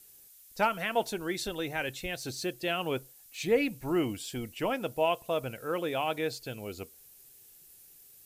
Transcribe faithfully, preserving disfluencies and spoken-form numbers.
Tom Hamilton recently had a chance to sit down with Jay Bruce, who joined the ball club in early August and was a